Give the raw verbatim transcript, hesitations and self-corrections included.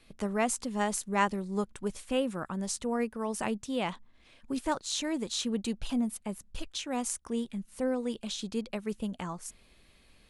The rest of us rather looked with favor on the Story Girl's idea. We felt sure that she would do penance as picturesquely and thoroughly as she did everything else.